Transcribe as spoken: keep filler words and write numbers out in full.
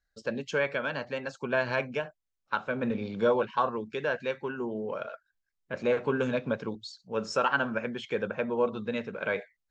استنيت شويه كمان هتلاقي الناس كلها هجه، حرفيا من الجو الحر وكده، هتلاقي كله هتلاقي كله هناك متروس. والصراحه انا ما بحبش كده، بحب برضو الدنيا تبقى رايقه.